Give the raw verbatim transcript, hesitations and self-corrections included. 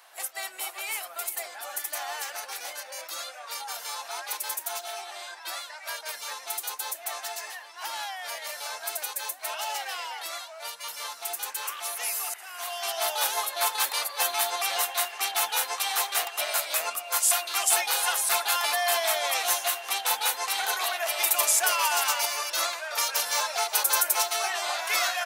Este es mi video, no sé volar. Son los sensacionales. Rubén Espinosa.